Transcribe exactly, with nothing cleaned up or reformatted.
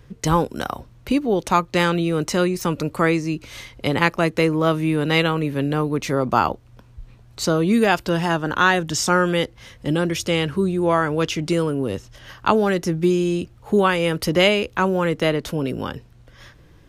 don't know. People will talk down to you and tell you something crazy and act like they love you and they don't even know what you're about. So you have to have an eye of discernment and understand who you are and what you're dealing with. I wanted to be who I am today. I wanted that at twenty-one.